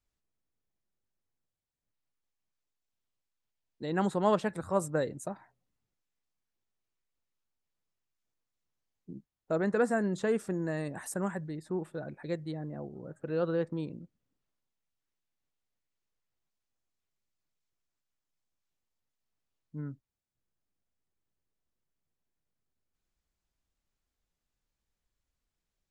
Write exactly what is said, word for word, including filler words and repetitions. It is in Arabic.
لانها مصممه بشكل خاص باين، صح؟ طب انت مثلا شايف ان احسن واحد بيسوق في الحاجات دي يعني، او في الرياضه ديت، مين؟ امم.